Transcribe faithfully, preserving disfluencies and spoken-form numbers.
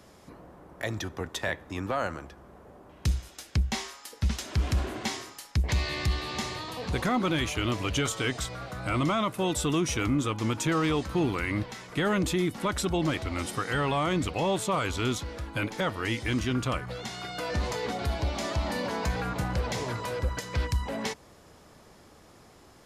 and to protect the environment. The combination of logistics and the manifold solutions of the material pooling guarantee flexible maintenance for airlines of all sizes and every engine type.